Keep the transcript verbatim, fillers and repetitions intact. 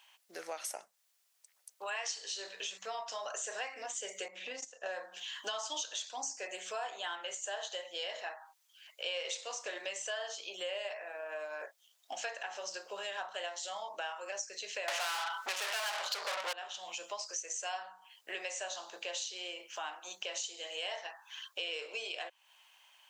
de voir ça. Ouais, je, je peux entendre. C'est vrai que moi, c'était plus... Euh, dans le sens, je pense que des fois, il y a un message derrière. Et je pense que le message, il est... Euh, en fait, à force de courir après l'argent, bah, regarde ce que tu fais. Enfin, ne fais pas n'importe quoi pour l'argent. Je pense que c'est ça, le message un peu caché, enfin, mi-caché derrière. Et oui...